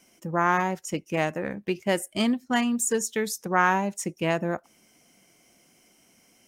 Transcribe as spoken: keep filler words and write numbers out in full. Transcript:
thrive together, because inflamed sisters thrive together